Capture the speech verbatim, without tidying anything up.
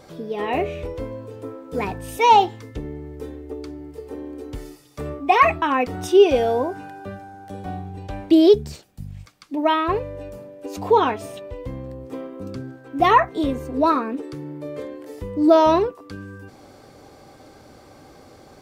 Here, let's see. There are two big brown squares. There is one long